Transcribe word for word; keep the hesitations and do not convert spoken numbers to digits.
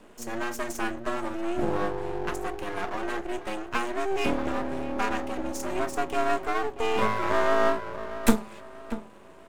Celos en Santo Domingo, hasta que la ola griten ay bendito, para que mi sello se quede contigo.